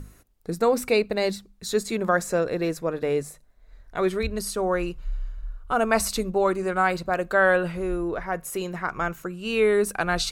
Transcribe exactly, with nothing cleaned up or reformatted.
There's no escaping it. It's just universal. It is what it is. I was reading a story on a messaging board the other night about a girl who had seen the Hat Man for years, and as she